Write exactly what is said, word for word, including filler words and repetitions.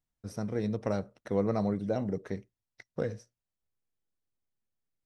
Lo están reyendo para que vuelvan a morir de hambre, ¿o qué? Pues,